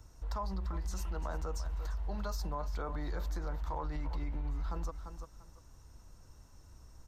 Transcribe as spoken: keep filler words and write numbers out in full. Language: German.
Tausende Polizisten im Einsatz, um das Nordderby F C Sankt Pauli gegen Hansa Hansa